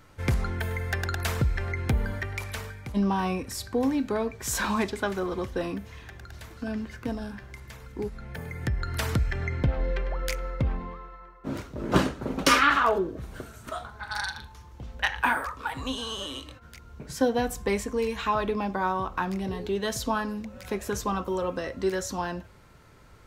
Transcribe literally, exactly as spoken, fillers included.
And my spoolie broke, so I just have the little thing. And I'm just gonna... Ooh. Ow! That hurt my knee. So that's basically how I do my brow. I'm gonna do this one, fix this one up a little bit, do this one.